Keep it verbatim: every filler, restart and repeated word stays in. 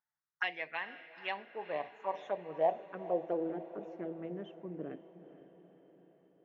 A llevant hi ha un cobert força modern amb el teulat parcialment esfondrat.